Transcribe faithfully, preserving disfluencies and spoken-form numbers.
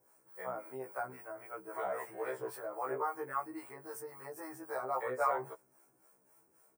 Ah, bien, tan dinámico el tema claro, de por eso. O sea, vos le mantenés a un dirigente seis meses y se te da la vuelta. Exacto.